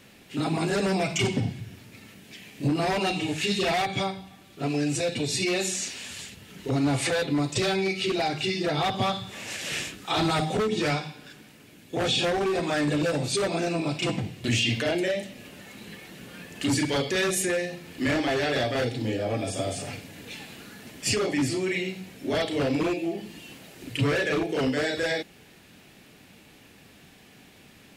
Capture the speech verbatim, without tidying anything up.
na maneno matupu. Mnaona tukija hapa na mwenzetu C S Bwana Fred Matiang'i, kila akija hapa anakuja kwa shauri ya maendeleo, sio maneno matupu. Tushikane, tusipoteze mema yale ambayo tumeyaona sasa. Sio vizuri watu wa Mungu tuende huko mbele